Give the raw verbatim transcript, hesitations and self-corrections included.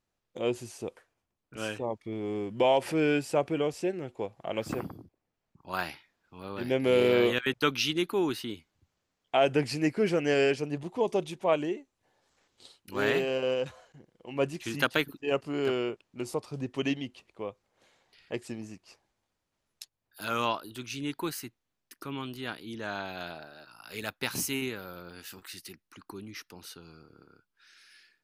Ouais, c'est ça. C'est Ouais. ça un peu. Bah, en fait, c'est un peu l'ancienne, quoi. À l'ancienne. Ouais, ouais, Et ouais. même. Et euh, il euh, y avait Doc Gynéco aussi. Ah, Doc Gynéco, j'en ai, j'en ai beaucoup entendu parler. Et Ouais. euh, on m'a dit que Tu c'est- t'as pas écou- c'était un peu t'as- euh, le centre des polémiques, quoi. Avec ses musiques. Alors, Doc Gynéco, c'est comment dire, il a, il a percé. Euh, je crois que c'était le plus connu, je pense. euh,